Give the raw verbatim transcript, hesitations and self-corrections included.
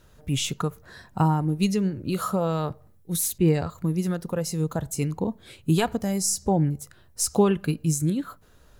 подписчиков, мы видим их успех, мы видим эту красивую картинку, и я пытаюсь вспомнить, сколько из них